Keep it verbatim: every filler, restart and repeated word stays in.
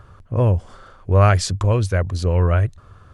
Oh, well, I suppose that was all right.